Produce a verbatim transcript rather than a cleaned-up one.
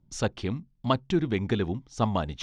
സഖ്യം മറ്റൊരു വെങ്കലവും സമ്മാനിച്ചു